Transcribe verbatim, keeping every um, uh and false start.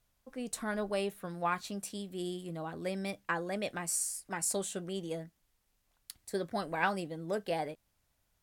turn away from watching T V. You know, I limit I limit my my social media to the point where I don't even look at it.